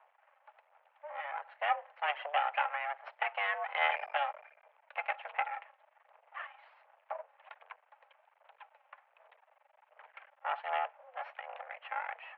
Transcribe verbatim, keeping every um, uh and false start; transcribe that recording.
And that's good. So I should be able to drop my amethyst pick in, and boom, it gets repaired. Nice. I'm also going to wait for this thing to recharge.